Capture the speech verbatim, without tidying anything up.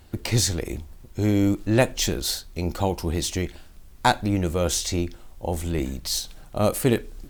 Kisserly, who lectures in cultural history at the University of Leeds. Uh, Philip,